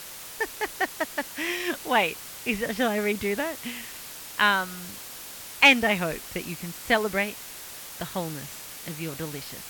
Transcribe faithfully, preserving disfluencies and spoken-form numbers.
Wait, is that, shall I redo that? Um, and I hope that you can celebrate the wholeness of your delicious.